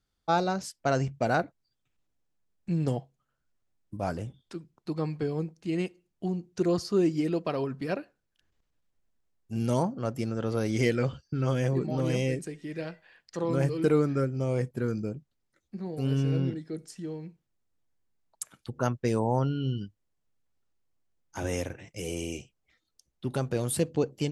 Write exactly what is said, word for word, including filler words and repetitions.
balas para disparar. No. Vale. ¿Tu, tu campeón tiene un trozo de hielo para golpear? No, no tiene trozo de hielo. No es, no Demonios, es, pensé que era no es Trondol. Trundle, no es Trundle. No, esa era mi Mm, única opción. tu campeón, a ver, eh, tu campeón se pue- tien-